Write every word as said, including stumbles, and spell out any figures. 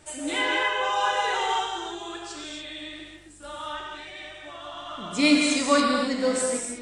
День сегодня выдался